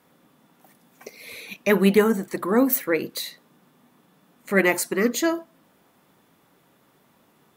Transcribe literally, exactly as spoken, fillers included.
And we know that the growth rate for an exponential